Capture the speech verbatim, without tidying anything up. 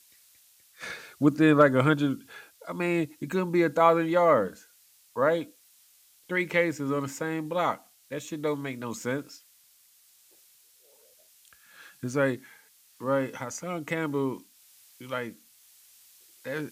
Within like a hundred, I mean, it couldn't be a thousand yards, right? Three cases on the same block. That shit don't make no sense. It's like, right, Hassan Campbell, like, that,